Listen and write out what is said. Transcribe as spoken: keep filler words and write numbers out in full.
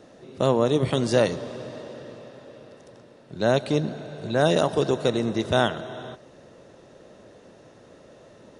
فهو ربح زائد، لكن لا يأخذك الاندفاع